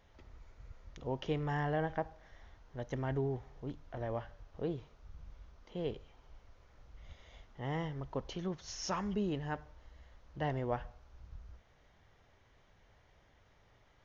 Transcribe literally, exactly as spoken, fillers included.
โอเคมาแล้วนะครับเราจะมาดูอุ้ยอะไรวะเฮ้ยเท่นะมากดที่รูปซอมบี้นะครับได้ไหมวะ